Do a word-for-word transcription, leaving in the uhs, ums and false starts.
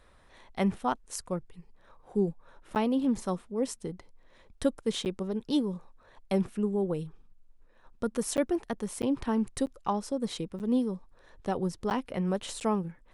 and fought the scorpion, who, finding himself worsted, took the shape of an eagle and flew away. But the serpent at the same time took also the shape of an eagle, that was black and much stronger,